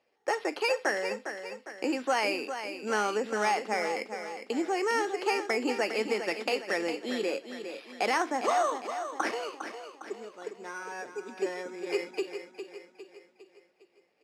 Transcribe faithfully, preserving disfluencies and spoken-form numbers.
that's a caper. And he's like, he's like no, this is no, a rat turd. And he's like, no, it's a caper. He's like, if it's a caper, then eat it. And I was like, oh. He was like, nah, we good, we good.